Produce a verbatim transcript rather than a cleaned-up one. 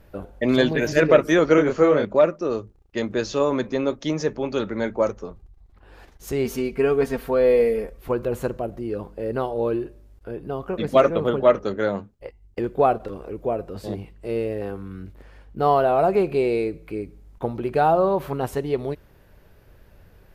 En el tercer partido, creo que fue en el cuarto, que empezó metiendo quince puntos del primer cuarto. Sí, sí, creo que ese fue, fue el tercer partido. Eh, no, o el, eh, no, creo que El sí, cuarto creo que fue el fue el, cuarto, creo. eh, el cuarto, el cuarto, Sí. sí. Eh, no, la verdad que, que, que complicado, fue una serie muy